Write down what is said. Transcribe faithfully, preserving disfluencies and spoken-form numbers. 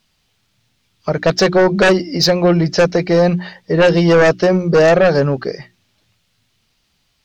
Markatzeko gai izango litzatekeen eragile baten beharra genuke.